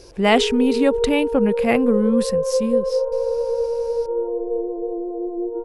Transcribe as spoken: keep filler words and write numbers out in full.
Flash media obtained from the kangaroos and seals.